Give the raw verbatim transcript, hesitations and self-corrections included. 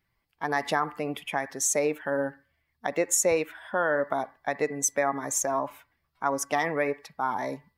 and I jumped in to try to save her. I did save her, but I didn't spare myself. I was gang raped by